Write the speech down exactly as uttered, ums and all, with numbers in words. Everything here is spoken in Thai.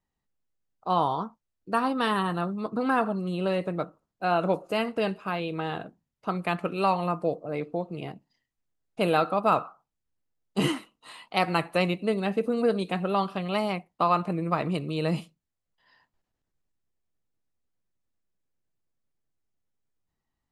อ๋อได้มานะเพิ่งมาวันนี้เลยเป็นแบบเอ่อระบบแจ้งเตือนภัยมาทำการทดลองระบบอะไรพวกเนี้ยเห็นแล้วก็แบบแอบหนักใจนิดนึงนะที่เพิ่งจะมีการทดลองครั้งแรกตอนแผ่นดินไหวไม่เห็นมีเลย